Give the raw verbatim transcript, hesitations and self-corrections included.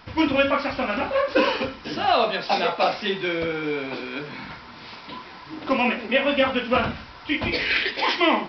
Vous ne trouvez pas que ça ressemble à de la pâte, ça? Ça, bien sûr, on a passé de... Comment, mais, mais regarde-toi. Tu, tu... Franchement.